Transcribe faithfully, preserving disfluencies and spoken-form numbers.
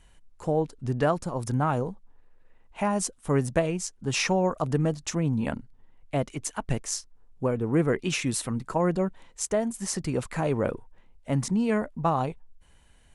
called the Delta of the Nile, has for its base the shore of the Mediterranean. At its apex, where the river issues from the corridor, stands the city of Cairo, and nearby